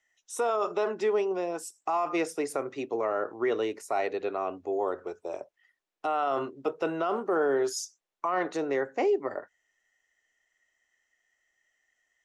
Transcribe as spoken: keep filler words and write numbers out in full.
So them doing this, obviously some people are really excited and on board with it. Um, but the numbers aren't in their favor.